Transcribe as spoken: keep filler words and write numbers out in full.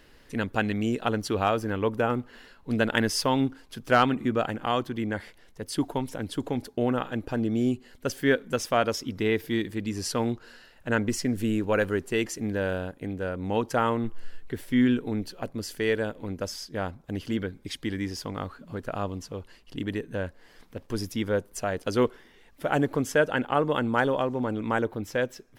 in einer Pandemie, allen zu Hause, in einem Lockdown, und dann einen Song zu trauen über ein Auto, die nach der Zukunft, eine Zukunft ohne eine Pandemie, das, für, das war das Idee für, für diesen Song. Und ein bisschen wie Whatever It Takes in der in der Motown-Gefühl und Atmosphäre, und das, ja, und ich liebe, ich spiele diesen Song auch heute Abend, so, ich liebe die, die, die positive Zeit. Also für ein Konzert, ein Album, ein Milo-Album, ein Milo-Konzert,